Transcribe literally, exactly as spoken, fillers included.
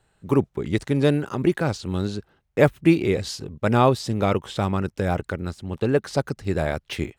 Group, یِتھ کٔنۍ زَن امریکہَس منٛز ایف ڈی اے یَس بناو سِنگارُک سامانہٕ تیار کرنس مُتعلِق سخٕت ہدایت چھِ۔